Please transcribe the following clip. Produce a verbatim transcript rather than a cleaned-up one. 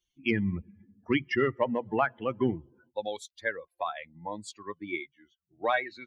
in Creature from the Black Lagoon. The most terrifying monster of the ages rises